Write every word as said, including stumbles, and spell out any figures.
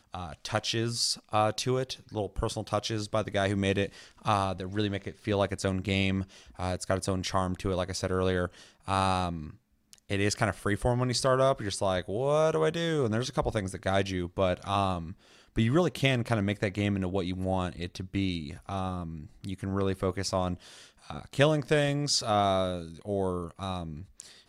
uh, touches uh, to it, little personal touches by the guy who made it uh, that really make it feel like its own game. Uh, it's got its own charm to it, like I said earlier. Um, it is kind of freeform when you start up. You're just like, what do I do? And there's a couple things that guide you, but um, but you really can kind of make that game into what you want it to be. Um, you can really focus on uh, killing things uh, or um,